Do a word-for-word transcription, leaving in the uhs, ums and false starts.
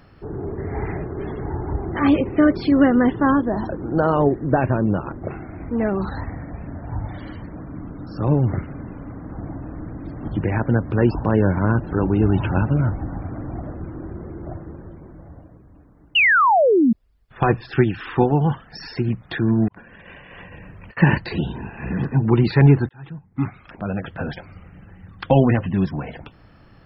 I thought you were my father. No, that I'm not. No. So, would you be having a place by your heart for a weary traveller? five three four, C two, thirteen. Will he send you the title? Mm, by the next post. All we have to do is wait.